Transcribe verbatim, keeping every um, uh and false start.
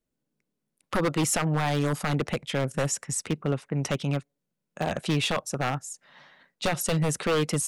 probably somewhere you'll find a picture of this because people have been taking a, a few shots of us. Justin has created